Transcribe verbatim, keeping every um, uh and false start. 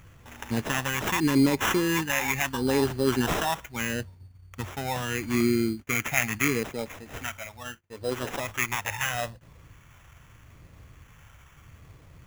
That's all there is to it. And then make sure that you have the latest version of software before you go trying to do this, or else it's not going to work. The version of software you need to have